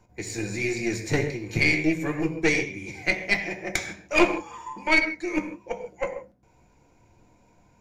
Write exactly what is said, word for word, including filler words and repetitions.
It's as easy as taking candy from a baby. Oh my God.